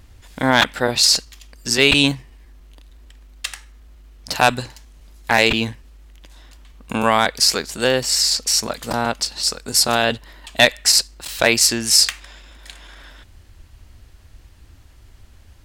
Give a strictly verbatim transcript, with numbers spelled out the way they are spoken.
Alright, press Z, tab A, right, select this, select that, select this side, X, faces,